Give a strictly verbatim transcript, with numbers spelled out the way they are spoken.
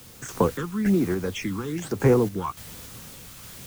For every meter that she raised the pail of water.